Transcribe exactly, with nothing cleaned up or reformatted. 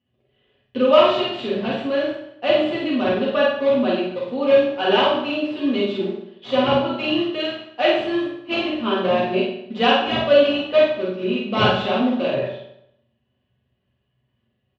تُرٛواہ شیٚتھ شُراہَس منٛز أمۍ سٕنٛدِ مرنہٕ پتہٕ کوٚر ملک کافورن علاؤالدین سُنٛد نیٚچُو شہاب الدین تہٕ أمۍ سٕنٛز ہیٚنٛدۍ خانٛدارنہِ جاکیاپلی کٹھپتلی بادشاہ مُقرر۔